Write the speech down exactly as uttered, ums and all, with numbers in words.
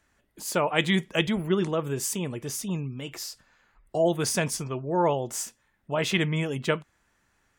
So I do I do really love this scene. Like, this scene makes all the sense in the world. Why she'd immediately jump